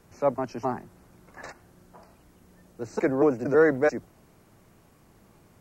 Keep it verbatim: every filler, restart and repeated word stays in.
subconscious mind. The second rule is the very best you